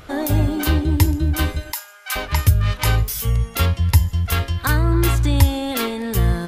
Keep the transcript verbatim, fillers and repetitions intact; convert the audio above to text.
I'm still in love.